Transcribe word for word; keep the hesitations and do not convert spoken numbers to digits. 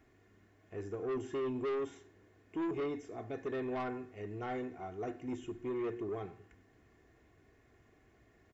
As the old saying goes, two heads are better than one, and nine are likely superior to one.